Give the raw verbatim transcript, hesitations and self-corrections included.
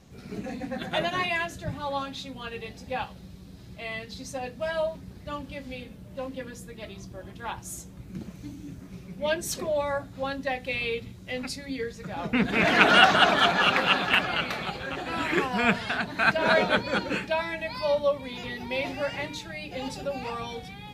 And then I asked her how long she wanted it to go. And she said, well, don't give me, don't give us the Gettysburg Address. One score, one decade, and two years ago. oh, darn, darn Nicole O'Regan made her entry into the world